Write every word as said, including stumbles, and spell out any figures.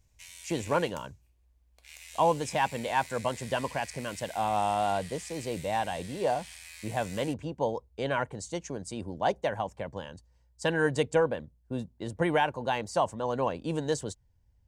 she was running on. All of this happened after a bunch of Democrats came out and said, uh, this is a bad idea. We have many people in our constituency who like their health care plans. Senator Dick Durbin, who is a pretty radical guy himself from Illinois, even this was